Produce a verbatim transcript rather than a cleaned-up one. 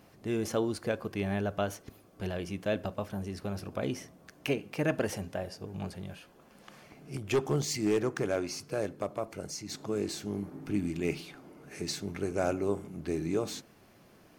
de esa búsqueda cotidiana de la paz, pues la visita del Papa Francisco a nuestro país. ¿Qué, qué representa eso, Monseñor? Yo considero que la visita del Papa Francisco es un privilegio, es un regalo de Dios.